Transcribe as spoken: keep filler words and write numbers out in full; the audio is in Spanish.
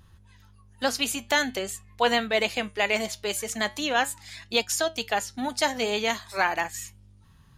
Los visitantes pueden ver ejemplares de especies nativas y exóticas, muchas de ellas raras.